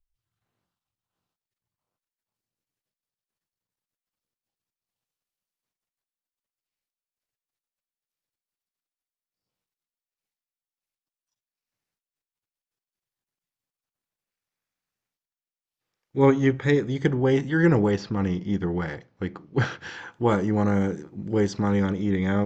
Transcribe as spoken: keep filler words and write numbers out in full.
Well, you pay, you could wait, you're gonna waste money either way. Like, what, you want to waste money on eating out?